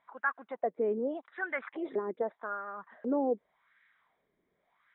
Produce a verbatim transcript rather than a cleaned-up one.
discuta cu cetățenii, sunt deschiși la această nouă